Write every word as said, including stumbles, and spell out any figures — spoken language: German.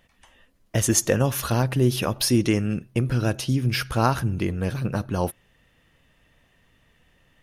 Es ist dennoch fraglich, ob sie den imperativen Sprachen den Rangablauf